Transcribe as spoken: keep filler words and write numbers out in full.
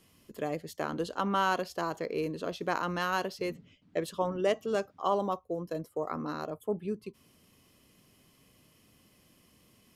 bedrijven staan. Dus Amare staat erin. Dus als je bij Amare zit, hebben ze gewoon letterlijk allemaal content voor Amare. Voor beauty